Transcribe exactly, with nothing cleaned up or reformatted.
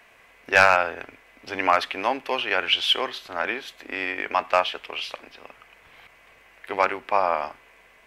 Я занимаюсь кином тоже, я режиссер, сценарист, и монтаж я тоже сам делаю. Говорю по